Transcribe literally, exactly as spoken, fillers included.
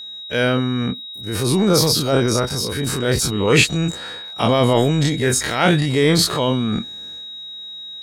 Ähm, wir versuchen das, was du gerade gesagt hast, auf jeden Fall gleich zu beleuchten. Aber warum die jetzt gerade die Gamescom